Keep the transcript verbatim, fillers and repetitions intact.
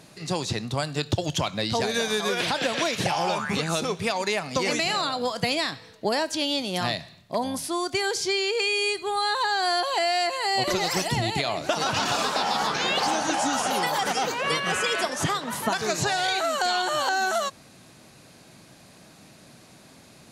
肉前突然就偷转了一下，对对对对，他人未调了，也很漂亮。也没有啊，我等一下，我要建议你哦。往事就是我的。哦，这个就涂掉了。这个是姿势，那个是那个是一种唱法，那个是。